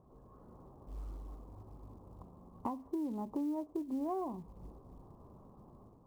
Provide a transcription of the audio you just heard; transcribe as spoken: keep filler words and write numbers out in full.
Афина, ты не офигела?